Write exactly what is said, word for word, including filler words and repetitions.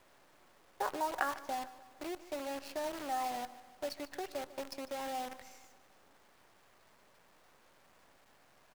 Not long after, lead singer Shirley Nair was recruited into their ranks.